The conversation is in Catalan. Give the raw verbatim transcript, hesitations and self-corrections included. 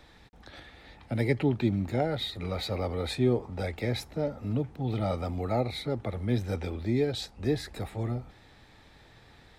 En aquest últim cas, la celebració d'aquesta no podrà demorar-se per més de deu dies des que fóra